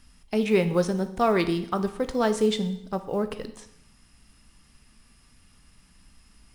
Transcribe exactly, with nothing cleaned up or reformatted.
Adrian was an authority on the fertilization of orchids.